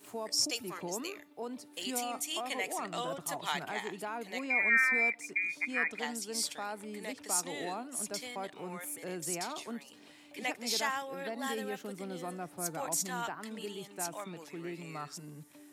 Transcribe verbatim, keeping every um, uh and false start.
vor Publikum und für eure Ohren da draußen. Also egal, wo ihr uns hört, hier drin sind quasi sichtbare Ohren und das freut uns äh, sehr. Und ich habe mir gedacht, wenn wir hier schon so eine Sonderfolge aufnehmen, dann will ich das mit Kollegen machen,